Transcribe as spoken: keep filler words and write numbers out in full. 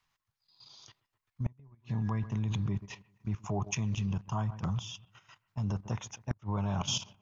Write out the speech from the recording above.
Maybe we can wait a little bit before changing the titles and the text everywhere else.